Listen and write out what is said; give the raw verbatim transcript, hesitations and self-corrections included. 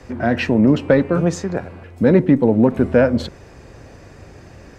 actual newspaper. Let me see that. Many people have looked at that and said,